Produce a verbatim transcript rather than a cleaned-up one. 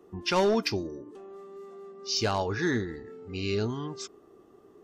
周主，晓日明。